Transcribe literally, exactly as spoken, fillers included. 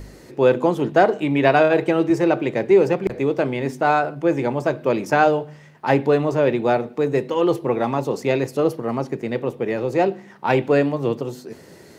poder consultar y mirar a ver qué nos dice el aplicativo. Ese aplicativo también está, pues digamos, actualizado. Ahí podemos averiguar pues de todos los programas sociales, todos los programas que tiene Prosperidad Social. Ahí podemos nosotros